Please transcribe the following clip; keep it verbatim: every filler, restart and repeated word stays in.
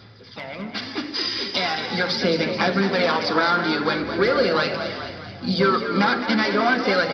And you're saving everybody else around you when really, like, you're not, and I don't want to say, like,